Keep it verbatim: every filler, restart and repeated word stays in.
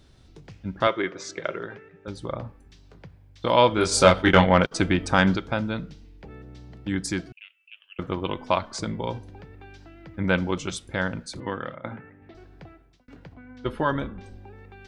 and probably the scatter as well. So all of this stuff, we don't want it to be time dependent. You would see get rid of the little clock symbol, and then we'll just parent or uh, deform it